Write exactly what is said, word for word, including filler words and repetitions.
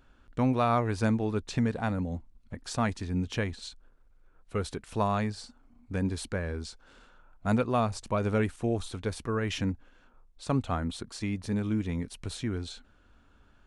Danglars resembled a timid animal, excited in the chase. First it flies, then despairs, and at last, by the very force of desperation, sometimes succeeds in eluding its pursuers.